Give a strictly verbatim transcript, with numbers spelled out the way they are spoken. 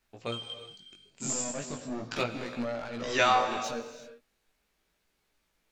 Wobei, das, Oder weißt du noch, wo Crack Mac mal ein Euro war eine ja, Zeit?